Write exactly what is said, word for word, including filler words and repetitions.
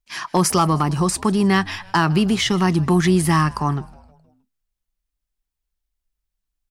Oslavovať Hospodina a vyvyšovať Boží zákon.